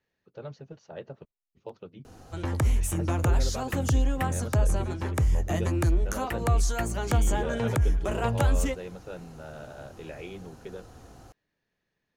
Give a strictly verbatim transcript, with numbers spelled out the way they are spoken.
كنت أنا مسافر ساعتها في الفترة دي، Сен وحاسس барда إن أنا بعد شалқып البريك жүріп اللي هي مثلا асықтасамын الإيفنتس اللي كانت موجودة إنіңнің إن أنا أغني قبلаушы жазған жас في أنін أماكن Bir аттан تزورها sen زي مثلا آه، العين وكده.